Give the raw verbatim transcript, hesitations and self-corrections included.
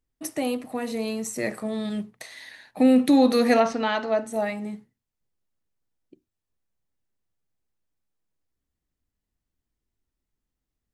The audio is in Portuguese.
muito tempo com agência, com, com tudo relacionado a design.